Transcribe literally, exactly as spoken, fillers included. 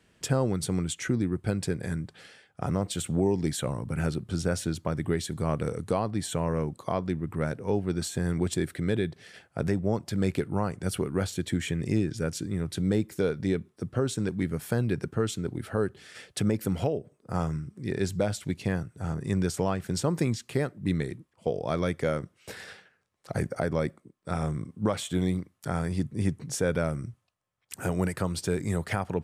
tell when someone is truly repentant and uh, not just worldly sorrow, but has possesses by the grace of God a, a godly sorrow, godly regret over the sin which they've committed. Uh, they want to make it right. That's what restitution is. That's, you know, to make the the the person that we've offended, the person that we've hurt, to make them whole um, as best we can uh, in this life. And some things can't be made whole. I like uh, I I like um, Rushdoony. Uh, he he said. Um, Uh, when it comes to, you know, capital